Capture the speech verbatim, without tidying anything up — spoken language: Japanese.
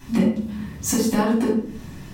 で、そしてあると